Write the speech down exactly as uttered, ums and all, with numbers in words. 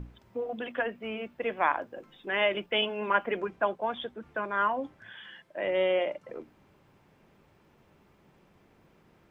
públicas e privadas, né? Ele tem uma atribuição constitucional, é,